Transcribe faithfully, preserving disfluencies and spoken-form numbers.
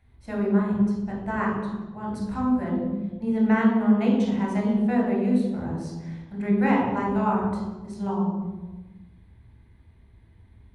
So we might, but that, once conquered, neither man nor nature has any further use for us, and regret, like art, is long.